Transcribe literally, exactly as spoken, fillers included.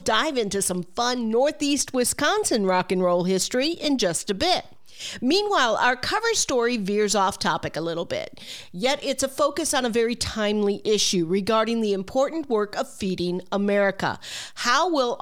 dive into some fun Northeast Wisconsin rock and roll history in just a bit. Meanwhile, our cover story veers off topic a little bit, yet it's a focus on a very timely issue regarding the important work of Feeding America. How will